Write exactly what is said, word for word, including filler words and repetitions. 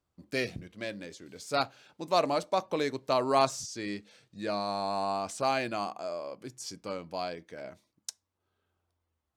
tehnyt menneisyydessä, mutta varmaan olisi pakko liikuttaa Russia ja Saina, äh, vitsi toi on vaikea.